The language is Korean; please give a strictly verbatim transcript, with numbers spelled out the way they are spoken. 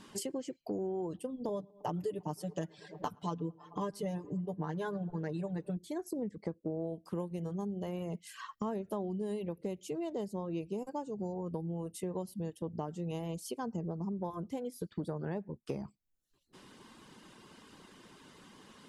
쉬고 싶고 좀 더 남들이 봤을 때 딱 봐도 '아 쟤 운동 많이 하는구나.' 이런 게 좀 티 났으면 좋겠고 그러기는 한데 아 일단 오늘 이렇게 취미에 대해서 얘기해 가지고 너무 즐거웠습니다. 저도 나중에 시간 되면 한번 테니스 도전을 해 볼게요.